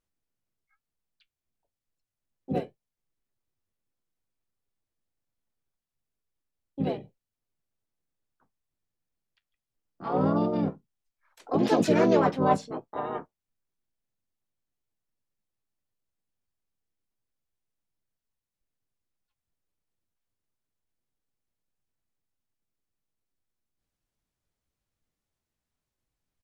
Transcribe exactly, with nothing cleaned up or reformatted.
네. 네. 아. 엄청 재난 영화 좋아하시나 보다.